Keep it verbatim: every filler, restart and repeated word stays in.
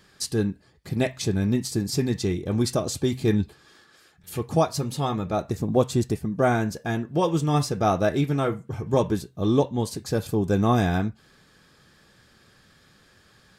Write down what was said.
instant connection and instant synergy, and we started speaking for quite some time about different watches, different brands. And what was nice about that, even though Rob is a lot more successful than I am,